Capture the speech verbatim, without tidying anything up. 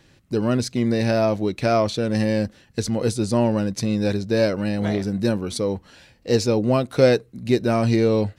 the running scheme they have with Kyle Shanahan, it's more it's the zone running team that his dad ran when right. he was in Denver. So it's a one cut, get downhill,